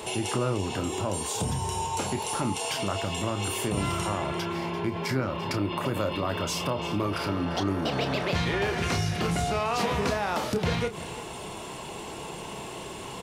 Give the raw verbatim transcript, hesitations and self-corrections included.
It glowed and pulsed. It pumped like a blood-filled heart. It jerked and quivered like a stop-motion balloon. It's the sound. Check it out. The record.